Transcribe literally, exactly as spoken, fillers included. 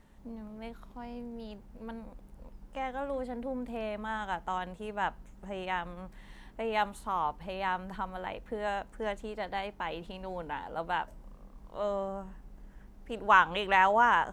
ยังไม่ค่อยมีมันแกก็รู้ฉันทุ่มเทมากอะตอนที่แบบพยายามพยายามสอบพยายามทำอะไรเพื่อเพื่อที่จะได้ไปที่นู่นอะแล้วแบบเออผิดหวังอีกแล้วอะ